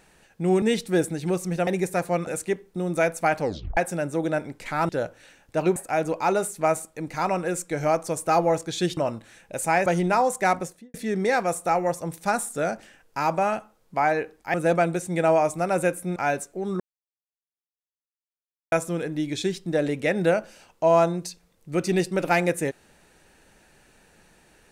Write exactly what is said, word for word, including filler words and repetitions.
Nun nicht wissen, ich musste mich da einiges davon, es gibt nun seit zweitausenddreizehn einen sogenannten Kanon. Darüber ist also alles, was im Kanon ist, gehört zur Star Wars Geschichte. Das heißt, darüber hinaus gab es viel, viel mehr, was Star Wars umfasste, aber weil einmal selber ein bisschen genauer auseinandersetzen als unlogisch, das nun in die Geschichten der Legende und wird hier nicht mit reingezählt.